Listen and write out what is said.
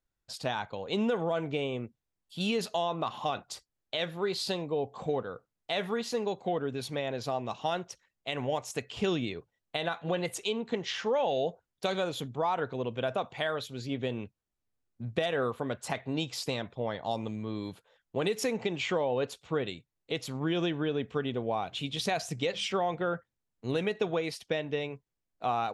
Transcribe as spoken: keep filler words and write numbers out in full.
tackle. In the run game, he is on the hunt every single quarter. Every single quarter, this man is on the hunt and wants to kill you. And when it's in control, talking about this with Broderick a little bit, I thought Paris was even better from a technique standpoint on the move. When it's in control, it's pretty. It's really, really pretty to watch. He just has to get stronger, limit the waist bending. Uh,